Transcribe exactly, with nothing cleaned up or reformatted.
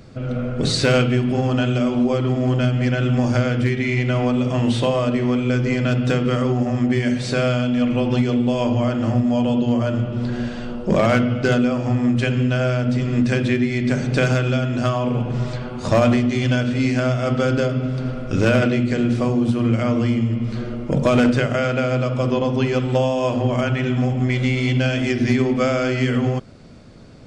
والسابقون الأولون من المهاجرين والأنصار والذين اتبعوهم بإحسان رضي الله عنهم ورضوا عنه وأعد لهم جنات تجري تحتها الأنهار خالدين فيها أبدا ذلك الفوز العظيم. وقال تعالى: لقد رضي الله عن المؤمنين إذ يبايعون